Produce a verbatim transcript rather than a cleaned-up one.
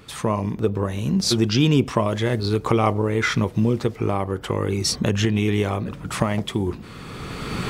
from the brains. The GENIE project is a collaboration of multiple laboratories at Janelia. We're trying to